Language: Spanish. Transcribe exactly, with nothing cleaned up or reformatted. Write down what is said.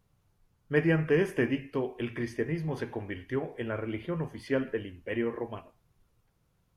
Mediante este edicto el cristianismo se convirtió en la religión oficial del Imperio romano.